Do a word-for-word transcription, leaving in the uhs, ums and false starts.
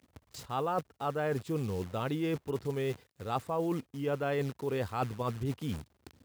সালাত আদায়ের জন্য দাঁড়িয়ে প্রথমে রাফআউল ইয়াদায়েন করে হাত বাঁধবে কি